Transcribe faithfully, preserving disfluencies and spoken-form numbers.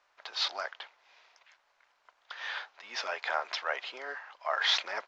to select. These icons right here are snap